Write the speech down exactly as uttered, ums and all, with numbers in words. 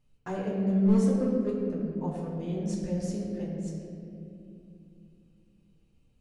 I am the miserable victim of a man's passing fancy.